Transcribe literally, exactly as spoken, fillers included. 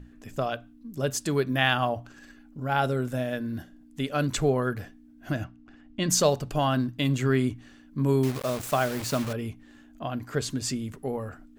They thought, let's do it now rather than the untoward well, insult upon injury move of firing somebody on Christmas Eve or